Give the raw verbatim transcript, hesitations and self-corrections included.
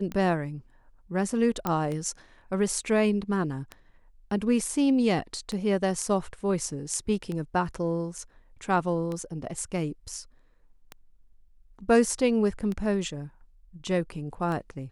bearing, resolute eyes, a restrained manner, and we seem yet to hear their soft voices speaking of battles, travels, and escapes, boasting with composure, joking quietly.